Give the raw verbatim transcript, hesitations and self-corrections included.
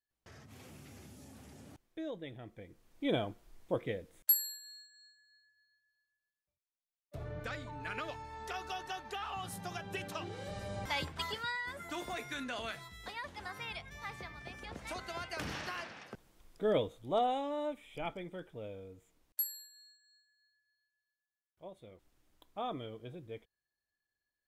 Building humping. You know, for kids. Girls love shopping for clothes. Also, Amu is a dick.